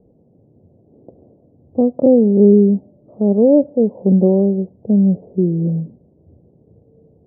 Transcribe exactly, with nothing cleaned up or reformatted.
покажи хороший художественный фильм